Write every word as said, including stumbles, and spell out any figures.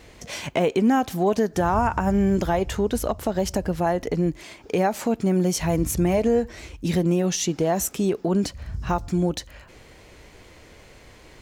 Erinnert wurde da an drei Todesopfer rechter Gewalt in Erfurt, nämlich Heinz Mädel, Ireneusz Schiderski und Hartmut